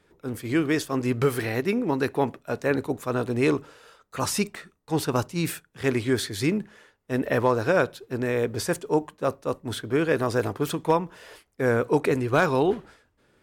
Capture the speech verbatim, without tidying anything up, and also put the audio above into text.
een figuur geweest van die bevrijding, want hij kwam uiteindelijk ook vanuit een heel klassiek, conservatief, religieus gezin. En hij wou daaruit. En hij besefte ook dat dat moest gebeuren. En als hij naar Brussel kwam, uh, ook Andy Warhol,